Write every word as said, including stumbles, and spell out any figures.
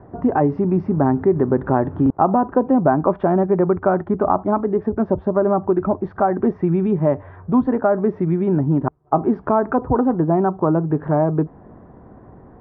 ICBC bank के debit card की। अब बात करते हैं बैंक ऑफ चाइना के डेबिट कार्ड की। तो आप यहाँ पे देख सकते हैं, सबसे पहले मैं आपको दिखाऊं, इस कार्ड पे सीवीवी है, दूसरे कार्ड पे सीवीवी नहीं था। अब इस कार्ड का थोड़ा सा डिजाइन आपको अलग दिख रहा है।